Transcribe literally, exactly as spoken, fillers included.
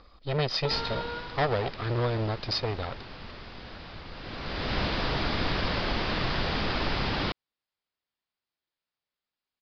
You may cease to... I'll wait. I know I'm not to say that.